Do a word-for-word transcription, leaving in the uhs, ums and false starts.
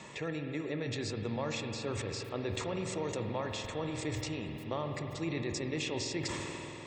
turning new images of the Martian surface. On the twenty-fourth of March twenty fifteen, M O M completed its initial six